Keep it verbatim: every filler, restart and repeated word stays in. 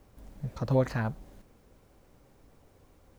ขอโทษครับ